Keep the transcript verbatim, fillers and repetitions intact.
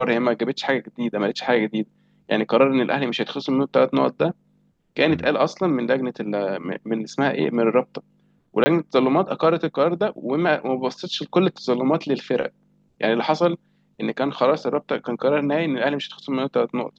هي ما جابتش حاجه جديده، ما قالتش حاجه جديده. يعني قرار ان الاهلي مش هيتخصم منه الثلاث نقط ده كان اتقال اصلا من لجنه ال- من اسمها ايه، من الرابطه. ولجنه التظلمات اقرت القرار ده وما ما بصتش لكل التظلمات للفرق. يعني اللي حصل ان كان خلاص الرابطه كان قرار نهائي ان الاهلي مش هيتخصم منه ثلاث نقط،